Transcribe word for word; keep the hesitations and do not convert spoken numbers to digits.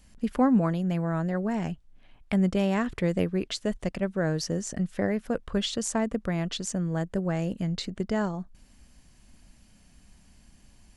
Before morning they were on their way, and the day after they reached the thicket of roses, and Fairyfoot pushed aside the branches and led the way into the dell.